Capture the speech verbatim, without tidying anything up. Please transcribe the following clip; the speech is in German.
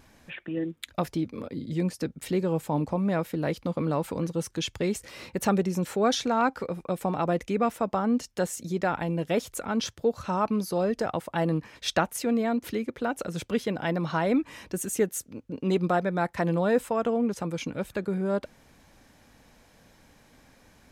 spielen. Auf die jüngste Pflegereform kommen wir ja vielleicht noch im Laufe unseres Gesprächs. Jetzt haben wir diesen Vorschlag vom Arbeitgeberverband, dass jeder einen Rechtsanspruch haben sollte auf einen stationären Pflegeplatz, also sprich in einem Heim. Das ist jetzt nebenbei bemerkt keine neue Forderung, das haben wir schon öfter gehört.